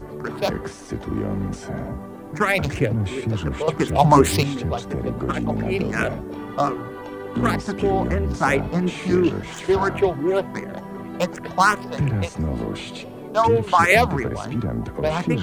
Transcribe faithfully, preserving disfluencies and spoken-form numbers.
Ekscytujące. Trainship. The book is almost seems like an encyclopedia of practical insight into spiritual warfare. It's classic. It's known by everyone, but I think